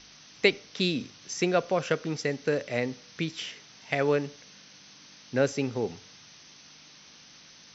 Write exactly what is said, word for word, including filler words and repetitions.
Teck Ghee, Singapore Shopping Centre and Peacehaven Nursing Home.